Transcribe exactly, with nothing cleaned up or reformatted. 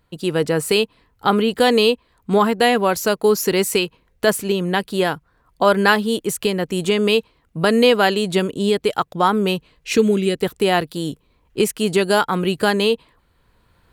کی وجہ سے امریکا نے معاہدہ ورسائے کو سرے سے تسلیم نہ کیا اور نہ ہی اس کے نتیجے میں بننے والی جمعیت اقوام میں شمولیت اختیار کی اس کی جگہ امریکا نے